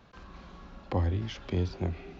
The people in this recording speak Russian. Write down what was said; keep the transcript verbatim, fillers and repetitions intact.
париж песня